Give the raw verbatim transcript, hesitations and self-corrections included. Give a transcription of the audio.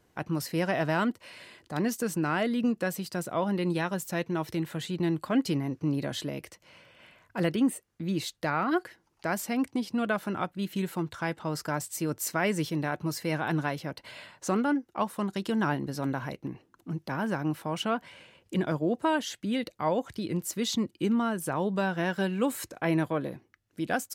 Atmosphäre erwärmt, dann ist es naheliegend, dass sich das auch in den Jahreszeiten auf den verschiedenen Kontinenten niederschlägt. Allerdings, wie stark, das hängt nicht nur davon ab, wie viel vom Treibhausgas C O zwei sich in der Atmosphäre anreichert, sondern auch von regionalen Besonderheiten. Und da sagen Forscher, in Europa spielt auch die inzwischen immer sauberere Luft eine Rolle. Wie das